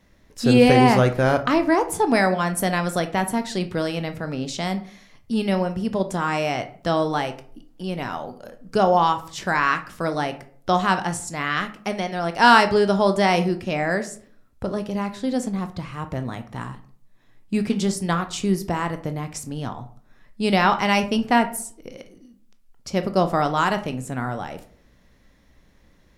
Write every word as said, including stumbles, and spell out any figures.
and yeah. things like that. I read somewhere once and I was like, that's actually brilliant information. You know, when people diet, they'll like, you know, go off track for like, they'll have a snack and then they're like, oh, I blew the whole day. Who cares? But like, it actually doesn't have to happen like that. You can just not choose bad at the next meal, you know? And I think that's typical for a lot of things in our life.